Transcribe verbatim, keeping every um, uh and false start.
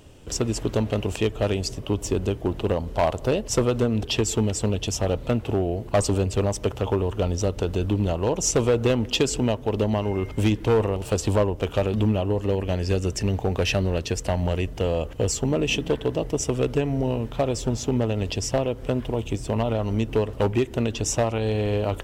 Să discutăm pentru fiecare instituție de cultură în parte, să vedem ce sume sunt necesare pentru a subvenționa spectacolele organizate de dumnealor, să vedem ce sume acordăm anul viitor festivalul pe care dumnealor le organizează, ținând cont că și anul acesta am mărit sumele și totodată să vedem care sunt sumele necesare pentru achiziționarea anumitor obiecte necesare